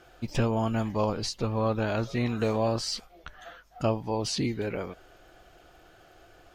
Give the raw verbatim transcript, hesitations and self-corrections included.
می توانم با استفاده از این لباس غواصی بروم؟